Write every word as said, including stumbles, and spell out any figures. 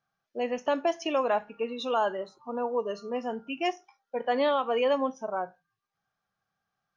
Les estampes xilogràfiques isolades conegudes més antigues pertanyen a l'abadia de Montserrat.